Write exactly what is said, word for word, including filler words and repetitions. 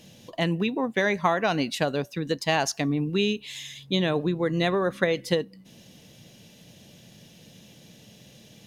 And we were very hard on each other through the task. I mean, we, you know, we were never afraid to